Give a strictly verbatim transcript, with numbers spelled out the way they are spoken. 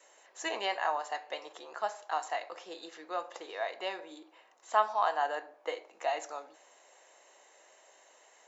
So in the end I was like panicking, cause I was like, okay, if we go and play right, then we somehow or another that guy is gonna be